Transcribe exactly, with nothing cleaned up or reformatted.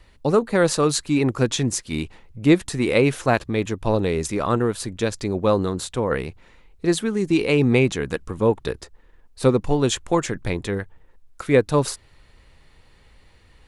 Although Karasowski and Klaczynski give to the A-flat major Polonaise the honor of suggesting a well-known story, it is really the A major that provoked it. So the Polish portrait painter Kwiatowski